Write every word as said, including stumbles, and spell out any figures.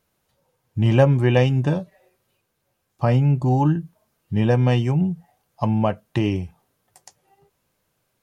நிலம் விளைந்த பைங்கூழ் நிலைமையும் அம்மட்டே.